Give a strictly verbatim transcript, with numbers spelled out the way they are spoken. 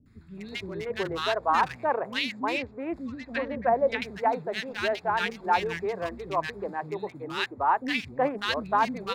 को लेकर बात कर रहे हैं। वहीं इस बीच कुछ दिन पहले बीसीसीआई सचिव जय शाह ने खिलाड़ियों के रणजी ट्रॉफी के मैचों को खेलने की बात कही थी और साथ ही